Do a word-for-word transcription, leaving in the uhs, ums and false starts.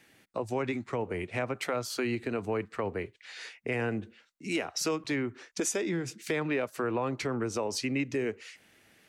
avoiding probate. Have a trust so you can avoid probate. And yeah, so to, to set your family up for long-term results, you need to